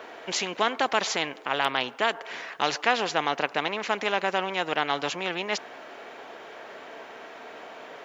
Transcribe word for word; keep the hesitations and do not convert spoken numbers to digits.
un cinquanta per cent, a la meitat, els casos de maltractament infantil a Catalunya durant el dos mil vint és